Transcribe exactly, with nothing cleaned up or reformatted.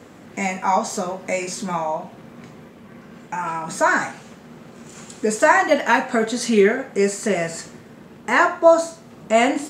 and also a small um, sign. The sign that I purchased here, it says apples and